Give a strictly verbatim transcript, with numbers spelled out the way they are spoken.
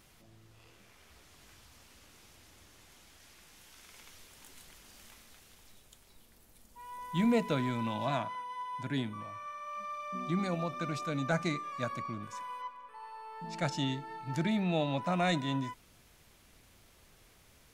夢というのは、ドリームは夢を持ってる人にだけやってくるんですよ。しかしドリームを持たない現実